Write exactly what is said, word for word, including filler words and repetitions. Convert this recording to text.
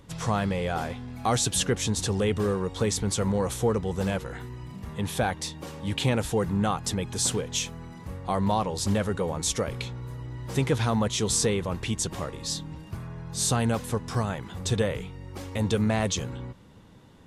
Prime A I. Our subscriptions to laborer replacements are more affordable than ever. In fact, you can't afford not to make the switch. Our models never go on strike. Think of how much you'll save on pizza parties. Sign up for Prime today and imagine